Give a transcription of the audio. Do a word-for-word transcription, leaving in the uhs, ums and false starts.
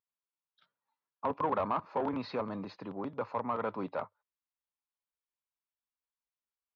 El programa fou inicialment distribuït de forma gratuïta.